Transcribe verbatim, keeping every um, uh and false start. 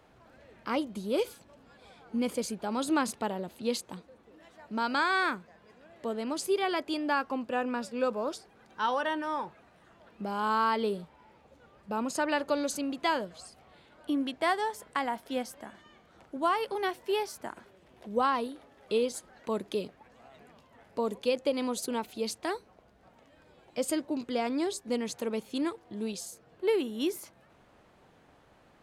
¿Hay diez? Necesitamos más para la fiesta. ¡Mamá! ¿Podemos ir a la tienda a comprar más globos? Ahora no. Vale. ¿Vamos a hablar con los invitados? Invitados a la fiesta. ¿Why una fiesta? Why es ¿por qué? ¿Por qué tenemos una fiesta? Es el cumpleaños de nuestro vecino Luis. ¿Luis?